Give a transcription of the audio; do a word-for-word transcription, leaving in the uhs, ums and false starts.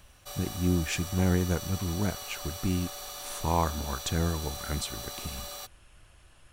That you should marry that little wretch would be far more terrible, answered the king.